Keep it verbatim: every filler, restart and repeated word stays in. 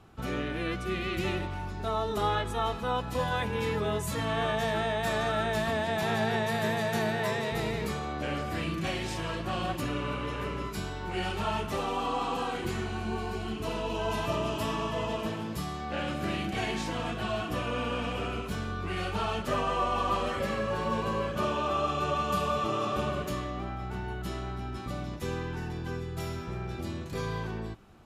Pity the lives of the poor he will save. Every nation on earth will adore you, Lord. Every nation on earth will adore you, Lord.